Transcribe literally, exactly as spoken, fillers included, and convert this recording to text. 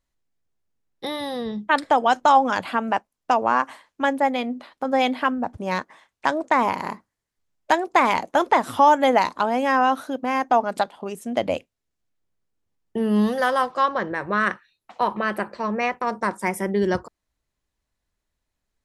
อืมทำแต่ว่าตองอ่ะทำแบบแต่ว่ามันจะเน้นตองจะเน้นทำแบบเนี้ยตั้งแต่ตั้งแต่ตั้งแต่คลอดเลยแหละเอาง่ายๆว่าคือแม่ตองอะจับทวิสตั้งแต่เด็กอืมแล้วเราก็เหมือนแบบว่าออกมาจากท้องแม่ตอนตัดสายสะดือแล้วก็